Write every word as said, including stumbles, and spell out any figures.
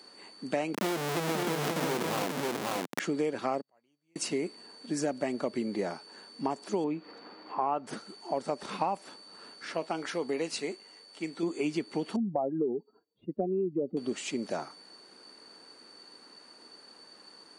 ব্যাংকে সুদের হার বাড়িয়ে দিয়েছে রিজার্ভ ব্যাংক অফ ইন্ডিয়া। মাত্রই আধ অর্থাৎ হাফ শতাংশ বেড়েছে, কিন্তু এই যে প্রথম বাড়লো সেটা নিয়ে যত দুশ্চিন্তা।